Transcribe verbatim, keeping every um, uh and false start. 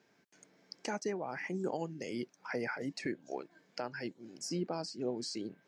家姐話興安里係喺屯門，但係唔知巴士路線